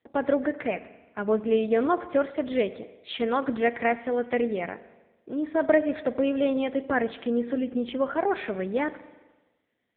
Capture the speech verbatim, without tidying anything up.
Подруга Кэт, а возле ее ног терся Джеки, щенок Джек Рассела Терьера. Не сообразив, что появление этой парочки не сулит ничего хорошего, я...